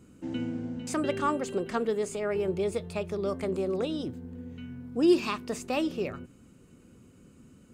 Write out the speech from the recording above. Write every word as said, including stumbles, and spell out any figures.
Some of the congressmen come to this area and visit, take a look, and then leave. We have to stay here.